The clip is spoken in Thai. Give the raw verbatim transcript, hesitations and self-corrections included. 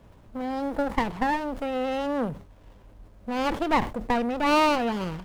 มึงกูขอโทษจริงๆนะที่แบบกูไปไม่ได้อ่ะ